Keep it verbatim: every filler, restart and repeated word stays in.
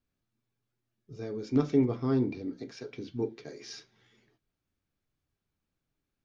There was nothing behind him except his bookcase.